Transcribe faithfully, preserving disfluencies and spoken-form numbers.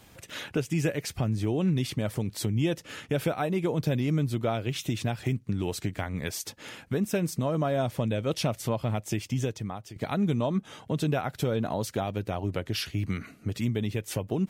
dass diese Expansion nicht mehr funktioniert, ja für einige Unternehmen sogar richtig nach hinten losgegangen ist. Vinzenz Neumeier von der Wirtschaftswoche hat sich dieser Thematik angenommen und in der aktuellen Ausgabe darüber geschrieben. Mit ihm bin ich jetzt verbunden.